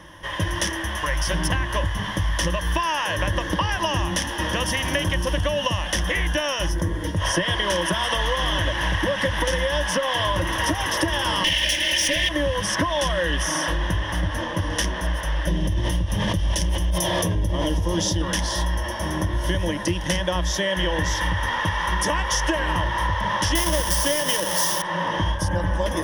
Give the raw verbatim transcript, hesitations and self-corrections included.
Breaks a tackle to the five at the pylon. Does he make it to the goal line? He does. Samuels on the run, looking for the end zone. Touchdown! Samuels scores. On their first series, Finley deep handoff. Samuels. Touchdown! Jalen Samuels. It's got plenty of